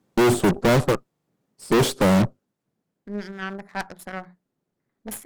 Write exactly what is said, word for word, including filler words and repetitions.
فلوس وبتاع، ف بس قشطة يعني. م- م- عندك حق بصراحة. بس